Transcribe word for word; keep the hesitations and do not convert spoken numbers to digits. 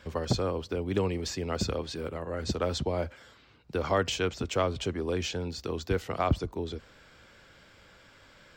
of ourselves that we don't even see in ourselves yet, all right? So that's why the hardships, the trials and tribulations, those different obstacles,